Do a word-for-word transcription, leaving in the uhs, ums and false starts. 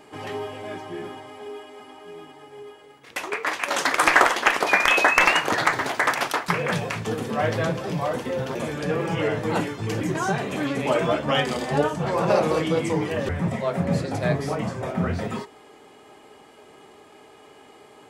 Right down to the market. It's insane. Right, right, right in the hole. Like syntax.